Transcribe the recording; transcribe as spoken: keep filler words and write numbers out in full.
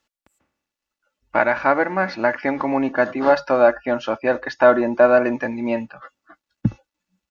Para Habermas, la acción comunicativa es toda acción social que está orientada al entendimiento.